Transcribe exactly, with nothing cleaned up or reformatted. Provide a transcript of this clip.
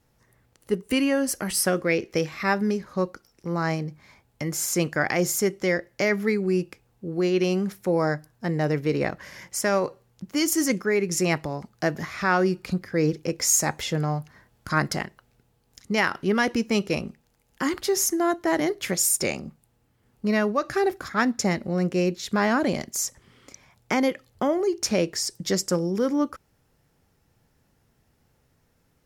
The videos are so great. They have me hook, line, and sinker. I sit there every week waiting for another video. So this is a great example of how you can create exceptional content. Now, you might be thinking, I'm just not that interesting. You know, what kind of content will engage my audience? And it only takes just a little